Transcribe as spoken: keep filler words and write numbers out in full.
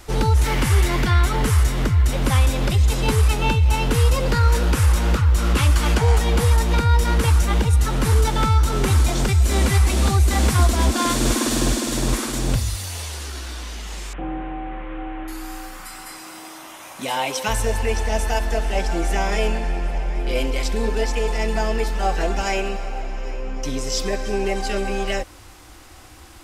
Ja, ich fass es nicht, das darf doch recht nicht sein. In der Stube steht ein Baum, ich brauch ein Bein. Dieses Schmücken nimmt schon wieder